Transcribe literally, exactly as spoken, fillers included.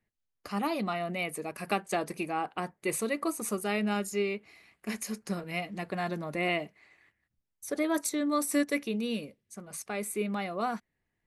辛いマヨネーズがかかっちゃう時があって、それこそ素材の味がちょっとね、なくなるので、それは注文するときに、そのスパイシーマヨは